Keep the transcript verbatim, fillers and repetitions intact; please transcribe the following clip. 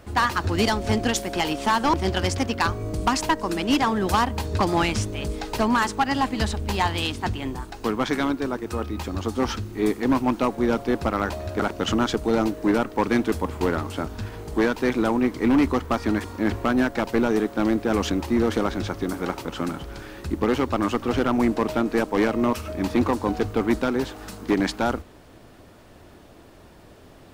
Acudir a un centro especializado, centro de estética, basta con venir a un lugar como este. Tomás, ¿cuál es la filosofía de esta tienda? Pues básicamente la que tú has dicho. Nosotros eh, hemos montado Cuídate para la, que las personas se puedan cuidar por dentro y por fuera. O sea, Cuídate es la el único espacio en, en España que apela directamente a los sentidos y a las sensaciones de las personas. Y por eso para nosotros era muy importante apoyarnos en cinco conceptos vitales: bienestar,